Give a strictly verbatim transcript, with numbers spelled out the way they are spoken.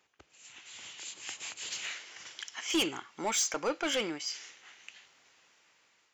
афина может с тобой поженюсь